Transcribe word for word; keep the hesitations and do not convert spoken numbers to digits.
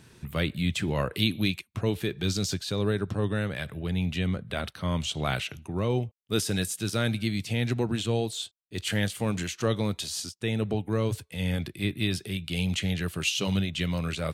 invite you to our eight-week ProFit Business Accelerator program at winninggym.com slash grow. Listen, it's designed to give you tangible results. It transforms your struggle into sustainable growth, and it is a game changer for so many gym owners out